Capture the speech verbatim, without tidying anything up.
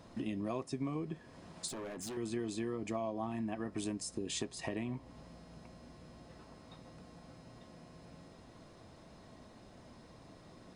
in relative mode. So at zero zero zero, draw a line that represents the ship's heading.